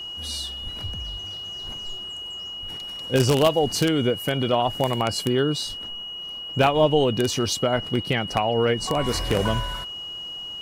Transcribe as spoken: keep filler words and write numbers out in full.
is a level two that fended off one of my spheres. That level of disrespect we can't tolerate, so I just killed him.